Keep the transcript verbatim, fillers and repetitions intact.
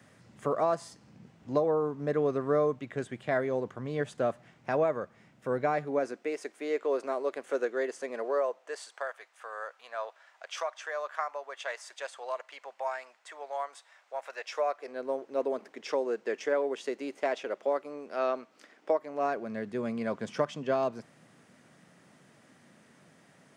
For us, lower middle of the road because we carry all the Premier stuff. However, for a guy who has a basic vehicle, is not looking for the greatest thing in the world, this is perfect for, you know, a truck trailer combo, which I suggest to a lot of people buying two alarms, one for the truck and another one to control the, their trailer, which they detach at a parking um, parking lot when they're doing, you know, construction jobs.